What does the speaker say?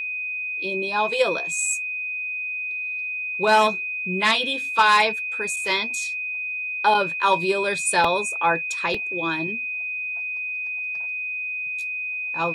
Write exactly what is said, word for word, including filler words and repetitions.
in the alveolus? Well, ninety-five percent of alveolar cells are type one.